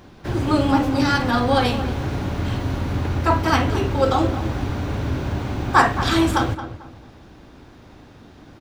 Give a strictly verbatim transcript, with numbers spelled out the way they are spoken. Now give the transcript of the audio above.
มึงมันยากนะเว้ยกับการที่กูต้องตัดไพ่สัง